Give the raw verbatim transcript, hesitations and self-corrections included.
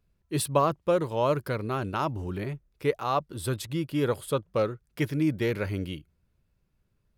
اس بات پر غور کرنا نہ بھولیں کہ آپ زچگی کی رخصت پر کتنی دیر رہیں گی۔